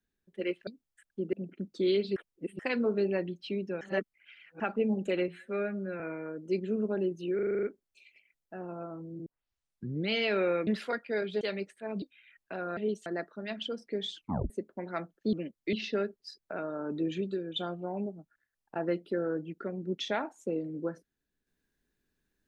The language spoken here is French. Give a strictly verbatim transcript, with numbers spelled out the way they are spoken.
Mon téléphone, ce qui est compliqué. J'ai des très mauvaises habitudes. Attraper mon téléphone euh, dès que j'ouvre les yeux. Euh, mais euh, une fois que j'ai à m'extraire du euh, la première chose que je fais, c'est prendre un petit bon, une shot euh, de jus de gingembre avec euh, du kombucha. C'est une boisson